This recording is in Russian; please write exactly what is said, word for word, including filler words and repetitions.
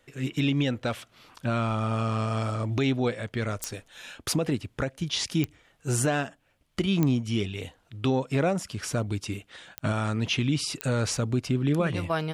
элементов э, боевой операции. Посмотрите, практически за три недели до иранских событий э, начались э, события в Ливане. В Ливане